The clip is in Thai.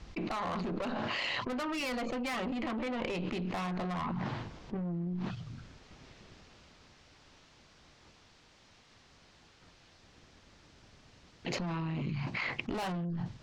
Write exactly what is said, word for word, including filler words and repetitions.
ต่อหรือว่ามันต้องมีอะไรสักอย่างที่ทำให้นางเอกปิดตาตลอดอืมใช่หลัง